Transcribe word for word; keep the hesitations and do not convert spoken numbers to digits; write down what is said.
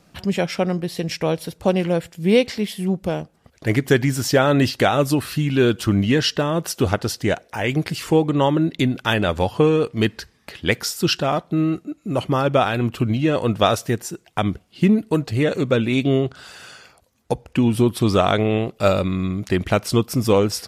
Macht mich auch schon ein bisschen stolz. Das Pony läuft wirklich super. Dann gibt es ja dieses Jahr nicht gar so viele Turnierstarts. Du hattest dir eigentlich vorgenommen, in einer Woche mit Klecks zu starten, nochmal bei einem Turnier, und warst jetzt am Hin und Her überlegen, ob du sozusagen ähm, den Platz nutzen sollst